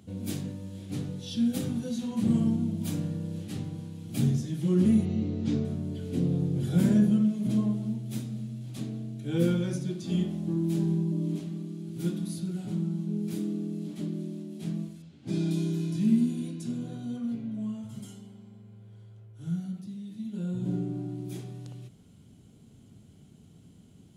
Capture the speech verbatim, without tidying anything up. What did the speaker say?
Je vais au vent laisser voler, rêve mouvant. Que reste-t-il de tout cela? Dites-le-moi, un petit village.